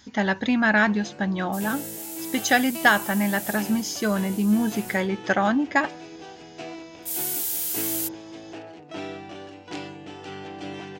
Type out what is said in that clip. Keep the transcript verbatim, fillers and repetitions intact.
la prima radio spagnola specializzata nella trasmissione di musica elettronica